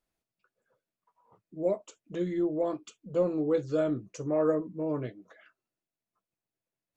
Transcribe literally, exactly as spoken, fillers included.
What do you want done with them tomorrow morning?